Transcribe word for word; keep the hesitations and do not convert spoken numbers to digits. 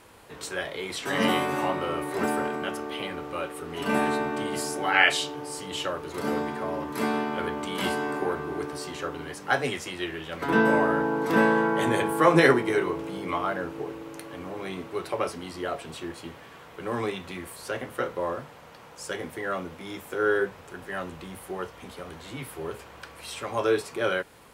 to that A string on the fourth fret, and that's a pain in the butt for me. There's D slash C sharp is what that would be called. I have a D chord but with the C sharp in the mix. I think it's easier to jump into the bar. And then from there we go to a B minor chord. And normally, we'll talk about some easy options here too. But normally you do second fret bar, second finger on the B third, third finger on the D fourth, pinky on the G fourth. If you strum all those together,